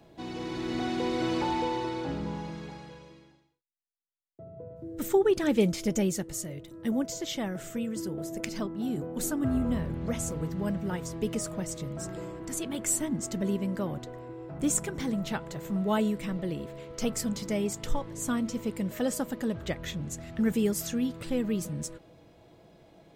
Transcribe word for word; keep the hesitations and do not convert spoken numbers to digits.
Before we dive into today's episode, I wanted to share a free resource that could help you or someone you know wrestle with one of life's biggest questions. Does it make sense to believe in God? This compelling chapter from Why You Can Believe takes on today's top scientific and philosophical objections and reveals three clear reasons